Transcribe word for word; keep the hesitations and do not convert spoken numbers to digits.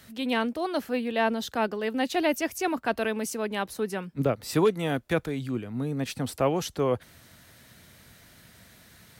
Евгений Антонов и Юлиана Шкагала. И вначале о тех темах, которые мы сегодня обсудим. Да, сегодня пятое июля. Мы начнем с того, что